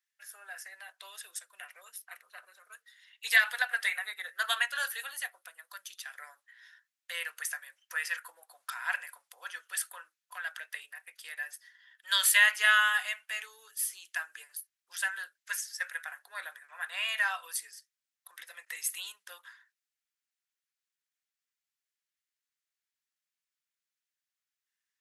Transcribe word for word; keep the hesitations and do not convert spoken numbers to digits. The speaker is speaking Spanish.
almuerzo, la cena, todo se usa con arroz, arroz, arroz, arroz. Y ya pues la proteína que quieres. Normalmente los frijoles se acompañan con chicharrón, pero pues también puede ser como con carne, con pollo, pues con, con la proteína que quieras. No sé allá en Perú si también usan, los- pues se preparan como de la misma manera o si es completamente distinto.